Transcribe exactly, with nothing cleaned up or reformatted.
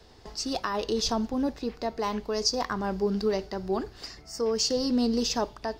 আর এই সম্পূর্ণ ট্রিপটা প্ল্যান করেছে আমার বন্ধুর একটা বোন। সো সেই মেনলি সবটা